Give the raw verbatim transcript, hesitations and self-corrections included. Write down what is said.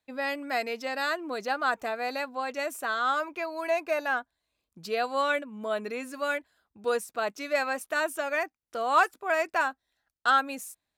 Event मॅनेजरान म्हज्या माथ्यावेलें वजें सामकें उणें केलां. जेवण, मनरिजवण, बसपाची वेवस्था सगळें तोच पळयता. आमी